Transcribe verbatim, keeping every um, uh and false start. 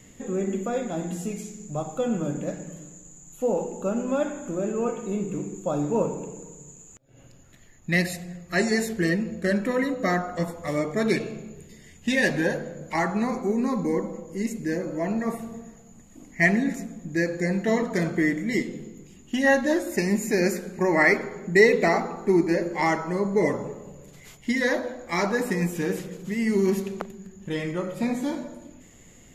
twenty-five ninety-six buck converter for convert twelve volt into five volt. Next, I explain controlling part of our project. Here the Arduino Uno board is the one of handles the control completely. Here the sensors provide data to the Arduino board. Here are the sensors we used: raindrop sensor,